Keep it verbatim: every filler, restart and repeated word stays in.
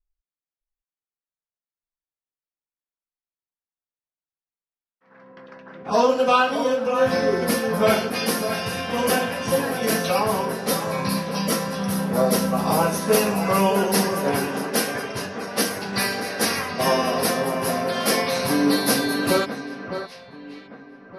Hold the body and blue, but don't let me sing your song. My heart's been broken.